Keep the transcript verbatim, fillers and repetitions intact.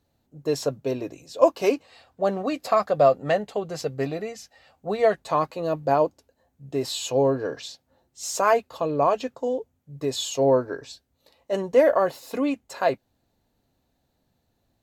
disabilities. Okay, when we talk about mental disabilities, we are talking about disorders, psychological disorders. And there are three types.